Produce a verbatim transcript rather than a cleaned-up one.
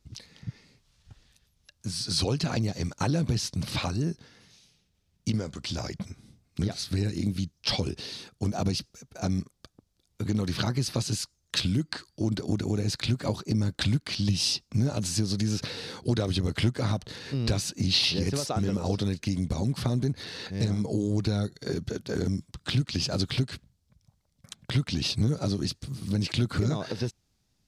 sollte einen ja im allerbesten Fall immer begleiten. Ne? Ja. Das wäre irgendwie toll. Und aber ich, ähm, genau, die Frage ist, was ist Glück und oder, oder ist Glück auch immer glücklich? Ne? Also es ist ja so dieses, oder habe ich aber Glück gehabt, mhm. dass ich jetzt, jetzt mit dem Auto nicht gegen einen Baum gefahren bin. Ja. Ähm, oder äh, äh, glücklich, also Glück, glücklich. Ne? Also ich, wenn ich Glück höre, genau,